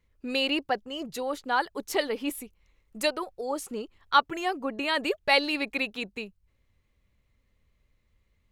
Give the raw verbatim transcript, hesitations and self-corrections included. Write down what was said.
ਮੇਰੀ ਪਤਨੀ ਜੋਸ਼ ਨਾਲ ਉਛਲ ਰਹੀ ਸੀ ਜਦੋਂ ਉਸ ਨੇ ਆਪਣੀਆਂ ਗੁੱਡੀਆਂ ਦੀ ਪਹਿਲੀ ਵਿਕਰੀ ਕੀਤੀ।